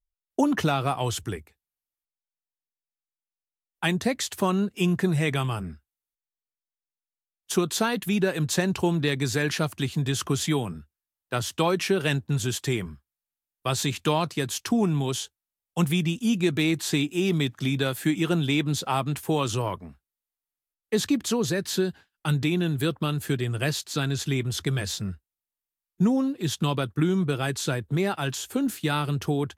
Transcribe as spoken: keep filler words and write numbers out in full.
Unklarer Ausblick. Ein Text von Inken Hägermann. Zurzeit wieder im Zentrum der gesellschaftlichen Diskussion: das deutsche Rentensystem. Was sich dort jetzt tun muss und wie die I G B C E-Mitglieder für ihren Lebensabend vorsorgen. Es gibt so Sätze, an denen wird man für den Rest seines Lebens gemessen. Nun ist Norbert Blüm bereits seit mehr als fünf Jahren tot